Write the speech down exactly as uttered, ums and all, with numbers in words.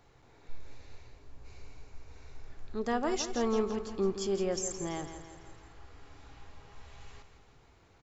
Давай что-нибудь интересное.